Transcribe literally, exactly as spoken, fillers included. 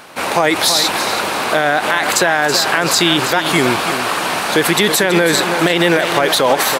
pipes uh, act as anti-vacuum. So if we do turn those main inlet pipes off,